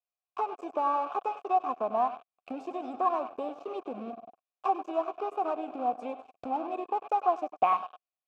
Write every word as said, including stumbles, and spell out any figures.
현지가 화장실에 가거나 교실을 이동할 때 힘이 드니 현지의 학교 생활을 도와줄 도우미를 뽑자고 하셨다.